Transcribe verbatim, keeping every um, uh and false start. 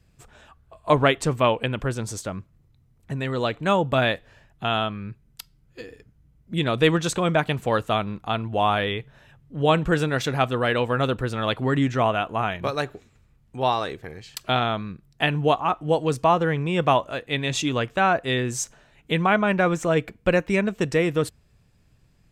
a right to vote in the prison system. And they were like, no, but, um, you know, they were just going back and forth on, on why one prisoner should have the right over another prisoner. Like, where do you draw that line? But like, well, I'll let you finish. Um, and what, what was bothering me about an issue like that is, in my mind, I was like, but at the end of the day, those